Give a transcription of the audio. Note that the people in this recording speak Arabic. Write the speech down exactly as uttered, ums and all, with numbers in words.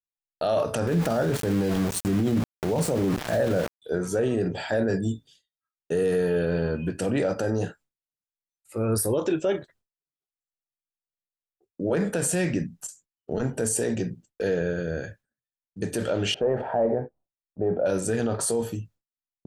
اه، طب انت عارف ان المسلمين وصلوا لحالة زي الحالة دي آه بطريقة تانية؟ في صلاة الفجر. وانت ساجد، وانت ساجد آه بتبقى مش شايف حاجة، بيبقى ذهنك صافي،